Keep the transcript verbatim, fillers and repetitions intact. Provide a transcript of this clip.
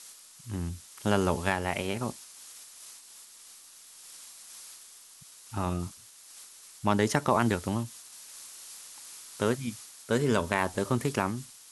Ừm, là lẩu gà lá é cậu. Ờ, món đấy chắc cậu ăn được đúng không? Tớ thì tớ thì lẩu gà tớ không thích lắm.